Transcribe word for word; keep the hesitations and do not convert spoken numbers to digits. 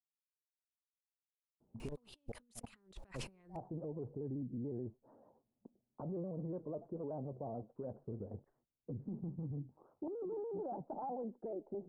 Who here comes to counteract again? Lasting over thirty years. I'm the only one here, but let's give a round of applause for Expose. That's always great to